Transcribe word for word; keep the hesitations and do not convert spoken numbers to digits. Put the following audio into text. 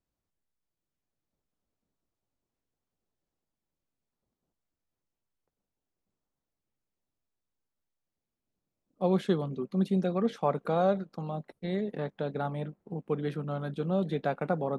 অবশ্যই বন্ধু, তুমি চিন্তা করো, সরকার তোমাকে একটা গ্রামের পরিবেশ উন্নয়নের জন্য যে টাকাটা বরাদ্দ